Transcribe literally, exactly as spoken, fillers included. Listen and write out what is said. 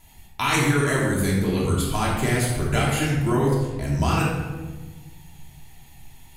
I Hear Everything delivers podcast production, growth, and monetization.